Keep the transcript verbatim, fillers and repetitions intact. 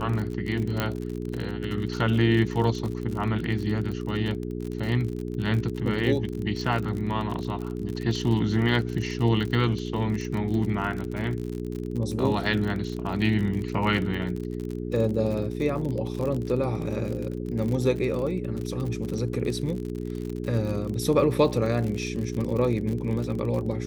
إنك تجيبها، بتخلي فرصك في العمل ايه زيادة شوية، فاهم؟ لأن انت بتبقى ايه مظبوط. بت- بيساعدك بمعنى أصح، بتحسه زميلك في الشغل كده بس هو مش موجود معانا، فاهم؟ فهو مظبوط. حلو يعني الصراحة، دي من فوائده يعني. آه، ده في يا عم مؤخرا طلع آه، نموذج اي اي، انا بصراحة مش متذكر اسمه. آه، بس هو بقاله فترة يعني، مش مش من قريب، ممكن مثلا بقاله اربع